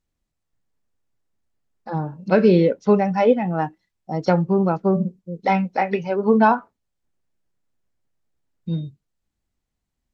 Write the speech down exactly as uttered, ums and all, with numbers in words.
Ờ, bởi vì Phương đang thấy rằng là ờ, chồng Phương và Phương đang đang đi theo cái hướng đó. Ừ.